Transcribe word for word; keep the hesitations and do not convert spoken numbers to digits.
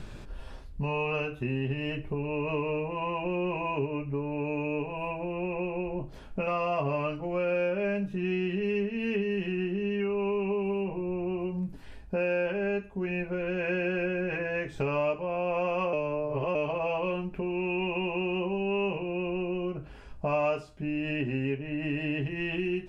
multitudo languentium et qui vexabantur a spiritu